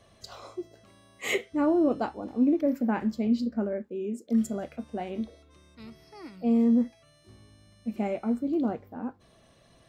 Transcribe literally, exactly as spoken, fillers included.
Now we want that one. I'm gonna go for that and change the colour of these into like a plain. Mm-hmm. Um, okay, I really like that.